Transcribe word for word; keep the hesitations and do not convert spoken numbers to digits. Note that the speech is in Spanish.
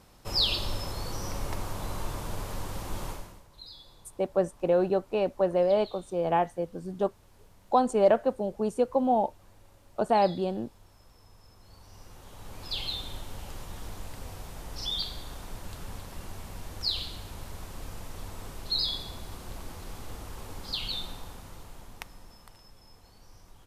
Este, pues creo yo que pues debe de considerarse. Entonces yo considero que fue un juicio como, o sea, bien...